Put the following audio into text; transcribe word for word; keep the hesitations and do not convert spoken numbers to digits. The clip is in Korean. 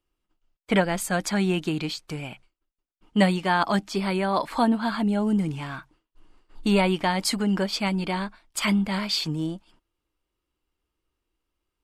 들어가서 저희에게 이르시되 너희가 어찌하여 번화하며 우느냐 이 아이가 죽은 것이 아니라 잔다 하시니